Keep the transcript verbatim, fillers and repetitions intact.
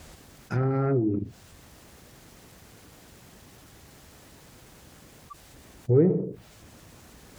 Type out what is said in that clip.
Ah oui. Oui.